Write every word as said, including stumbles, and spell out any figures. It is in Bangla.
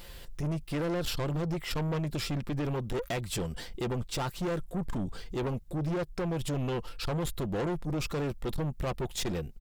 তিনি কেরালার সর্বাধিক সম্মানিত শিল্পীদের মধ্যে একজন এবং চাকিয়ার কুটু এবং কুদিয়াত্তমের জন্য সমস্ত বড় পুরস্কারের প্রথম প্রাপক ছিলেন।